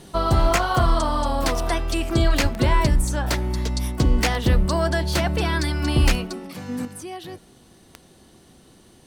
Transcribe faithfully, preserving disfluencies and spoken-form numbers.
В таких не влюбляются, даже будучи пьяными. Ну где же